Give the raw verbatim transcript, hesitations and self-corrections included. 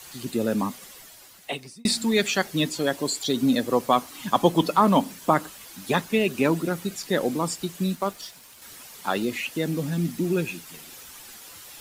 dilema. Existuje však něco jako střední Evropa? A pokud ano, pak jaké geografické oblasti k ní patří? A ještě mnohem důležitěji,